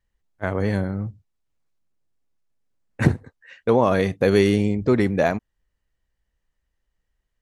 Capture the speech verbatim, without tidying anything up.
À vậy hả? Đúng rồi, tại vì tôi điềm đạm.